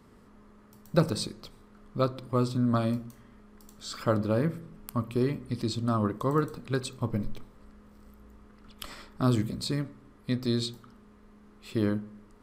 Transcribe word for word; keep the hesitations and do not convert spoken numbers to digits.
Dataset. That was in my hard drive. Okay, it is now recovered. Let's open it. As you can see, it is here